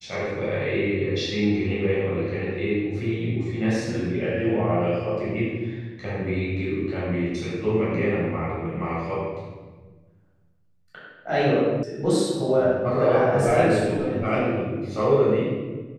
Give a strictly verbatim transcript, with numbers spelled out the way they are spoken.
مش عارف بقى ايه عشرين جنيه باين ولا كانت ايه. وفي وفي ناس اللي بيقدموا على خط جديد كانوا بيجي كان بيتصرف لهم مجانا مع ال- مع الخط. ايوه، بص هو ط- مرة واحدة ه- بعد هسألك ال... سؤال. بعد الثورة دي